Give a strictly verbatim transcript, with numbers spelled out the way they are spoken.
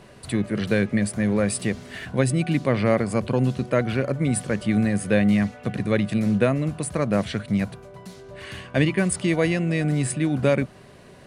утверждают местные власти. Возникли пожары, затронуты также административные здания. По предварительным данным, пострадавших нет. Американские военные нанесли удары